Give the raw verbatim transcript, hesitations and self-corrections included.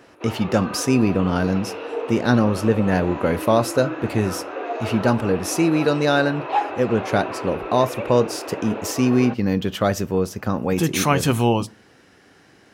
If you dump seaweed on islands, the animals living there will grow faster, because if you dump a load of seaweed on the island, it will attract a lot of arthropods to eat the seaweed. You know, detritivores, they can't wait to eat it. Detritivores.